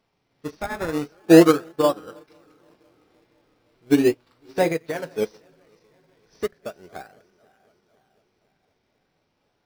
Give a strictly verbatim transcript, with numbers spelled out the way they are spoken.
So Saturn's older brother, the Sega Genesis six-button pad.